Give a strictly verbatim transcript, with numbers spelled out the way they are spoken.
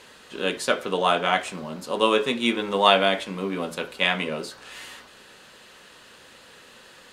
except for the live action ones. Although I think even the live action movie ones have cameos.